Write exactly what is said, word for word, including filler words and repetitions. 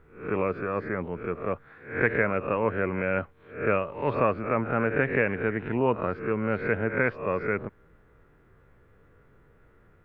erilaisia asiantuntijoita, jotka tekee näitä ohjelmia. Ja, ja osa sitä, mitä ne tekee, niin tietenkin luontaisesti on myös se, että he testaa se, että